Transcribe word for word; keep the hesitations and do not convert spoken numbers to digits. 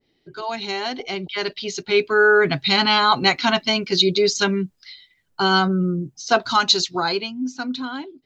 go ahead and get a piece of paper and a pen out and that kind of thing, because you do some um, subconscious writing sometime.